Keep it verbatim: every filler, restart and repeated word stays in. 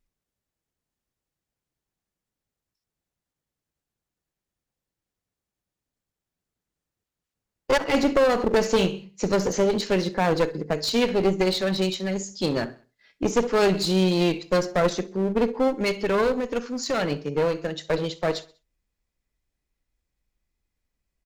É, é de boa, porque assim, se, você, se a gente for de carro de aplicativo, eles deixam a gente na esquina. E se for de transporte público, metrô, o metrô funciona, entendeu? Então, tipo, a gente pode.